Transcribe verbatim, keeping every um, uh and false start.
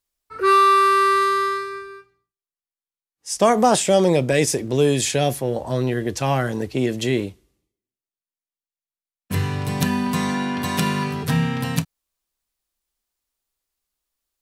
Start by strumming a basic blues shuffle on your guitar in the key of G.